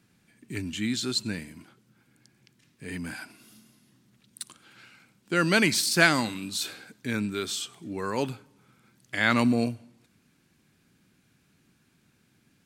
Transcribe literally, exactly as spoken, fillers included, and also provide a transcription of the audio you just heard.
In Jesus' name, amen. There are many sounds in this world. Animal,